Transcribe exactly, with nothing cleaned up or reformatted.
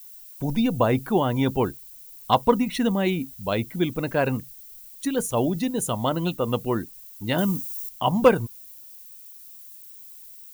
പുതിയ ബൈക്ക് വാങ്ങിയപ്പോൾ അപ്രതീക്ഷിതമായി ബൈക്ക് വിൽപ്പനക്കാരൻ ചില സൗജന്യ സമ്മാനങ്ങൾ തന്നപ്പോൾ ഞാൻ അമ്പരന്നു.